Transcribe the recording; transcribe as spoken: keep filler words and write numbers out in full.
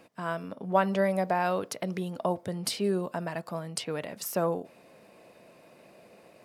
um, wondering about and being open to a medical intuitive. So